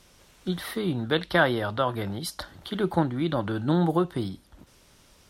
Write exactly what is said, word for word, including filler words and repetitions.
Il fait une belle carrière d'organiste qui le conduit dans de nombreux pays.